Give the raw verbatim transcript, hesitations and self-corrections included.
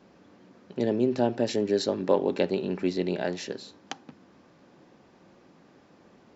In the meantime passengers on board were getting increasingly anxious.